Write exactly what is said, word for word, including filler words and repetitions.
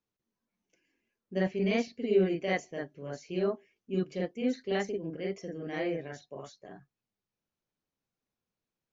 Defineix prioritats d'actuació i objectius clars i concrets a donar-hi resposta.